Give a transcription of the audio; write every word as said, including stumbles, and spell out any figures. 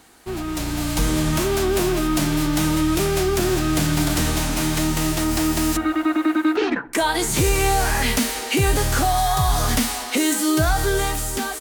God is here, hear the call.